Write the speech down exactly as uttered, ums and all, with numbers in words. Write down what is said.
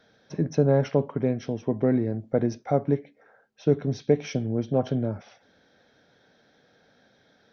His international credentials were brilliant, but his public circumspection was not enough.